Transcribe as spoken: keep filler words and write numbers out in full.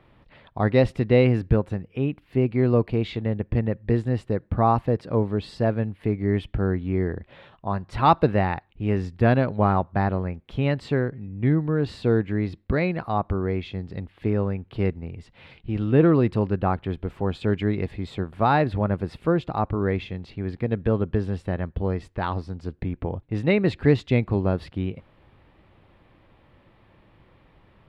Our guest today has built an eight-figure location-independent business that profits over seven figures per year. On top of that, he has done it while battling cancer, numerous surgeries, brain operations, and failing kidneys. He literally told the doctors before surgery if he survives one of his first operations, he was going to build a business that employs thousands of people. His name is Chris Jankulovski.